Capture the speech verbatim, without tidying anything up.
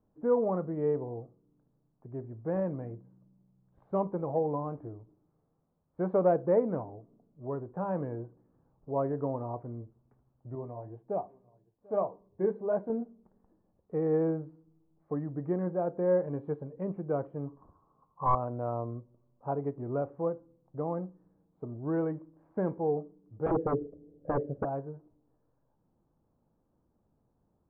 still want to be able to give your bandmates something to hold on to, just so that they know where the time is while you're going off and doing all your stuff. So this lesson is for you beginners out there, and it's just an introduction on um, how to get your left foot going. Some really simple, basic exercises.